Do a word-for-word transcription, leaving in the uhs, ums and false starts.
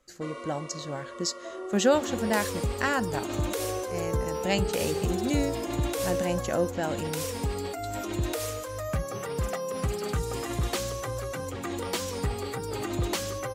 voor je planten zorgt. Dus verzorg ze vandaag met aandacht. En het brengt je even in het nu, maar het brengt je ook wel in